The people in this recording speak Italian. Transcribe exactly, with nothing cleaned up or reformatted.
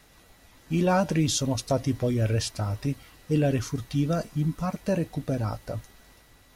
I ladri sono stati poi arrestati e la refurtiva in parte recuperata.